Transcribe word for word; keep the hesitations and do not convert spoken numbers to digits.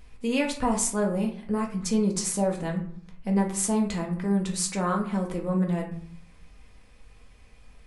The years passed slowly, and I continued to serve them, and at the same time grew into a strong, healthy womanhood.